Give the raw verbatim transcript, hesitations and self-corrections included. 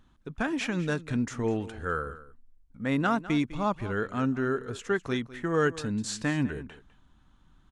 The passion that controlled her may not be popular under a strictly Puritan standard.